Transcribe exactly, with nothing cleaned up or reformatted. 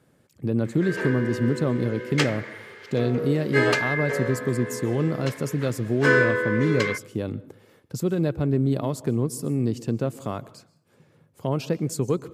Denn natürlich kümmern sich Mütter um ihre Kinder, stellen eher ihre Arbeit zur Disposition, als dass sie das Wohl ihrer Familie riskieren. Das wird in der Pandemie ausgenutzt und nicht hinterfragt. Frauen stecken zurück,